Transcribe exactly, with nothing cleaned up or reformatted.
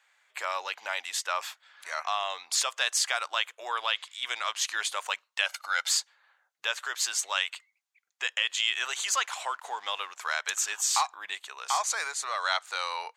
uh, like nineties stuff. Yeah. Um, stuff that's got it like, or like even obscure stuff like Death Grips. Death Grips is like the edgy. It, like, he's like hardcore melded with rap. It's it's I'll, ridiculous. I'll say this about rap though.